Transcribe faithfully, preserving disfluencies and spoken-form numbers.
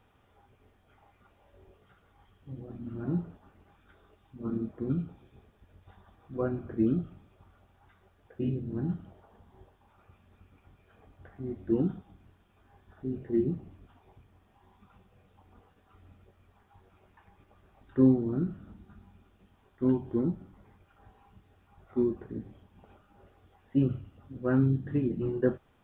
one one, one two, one three, three one, three two, three three, two one, two two, two three. See, one three in the